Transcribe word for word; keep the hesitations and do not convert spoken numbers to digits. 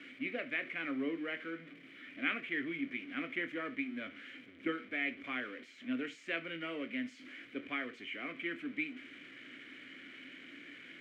You got that kind of road record, and I don't care who you beat. I don't care if you are beating the dirtbag Pirates. You know, they're seven and oh against the Pirates this year. I don't care if you're beating